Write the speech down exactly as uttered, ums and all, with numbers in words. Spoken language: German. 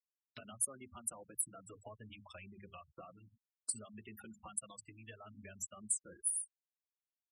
Danach sollen die Panzerhaubitzen dann sofort in die Ukraine gebracht werden. Zusammen mit den fünf Panzern aus den Niederlanden wären es dann zwölf.